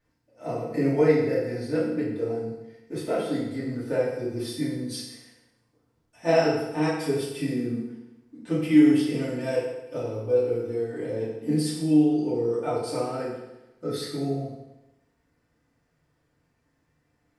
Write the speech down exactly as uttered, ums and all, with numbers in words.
uh, in a way that has never been done, especially given the fact that the students have access to computers, internet, uh, whether they're at, in school or outside of school.